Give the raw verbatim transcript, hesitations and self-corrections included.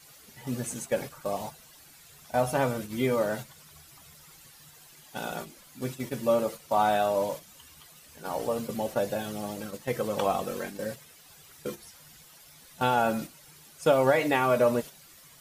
And this is gonna crawl. I also have a viewer, um, which you could load a file, and I'll load the multi-demo, and it'll take a little while to render. Oops. Um, so right now it only